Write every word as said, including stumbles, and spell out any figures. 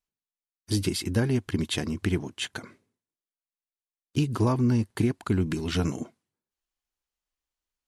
Здесь и далее примечание переводчика. И, главное, крепко любил жену.